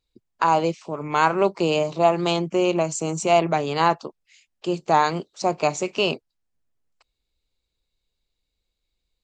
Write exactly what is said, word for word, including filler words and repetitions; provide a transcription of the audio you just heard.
a deformar lo que es realmente la esencia del vallenato, que están, o sea, que hace que